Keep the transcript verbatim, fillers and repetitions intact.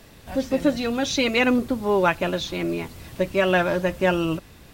Depois fazia uma gêmea, era muito boa aquela gêmea, daquela, daquele